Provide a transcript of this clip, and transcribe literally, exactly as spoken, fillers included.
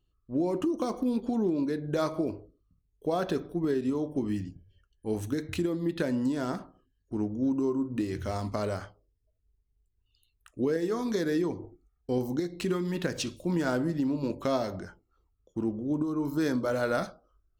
Bw'otuuka ku nkulungo eddako kwata ekkubo eryokubiri ovuge kilomita nnya ku luguudo oludda e Kampala. Weeyongereyo ovuge kilomita kikumi abiri mu mukaaga ku luguudo oluva e Mbarara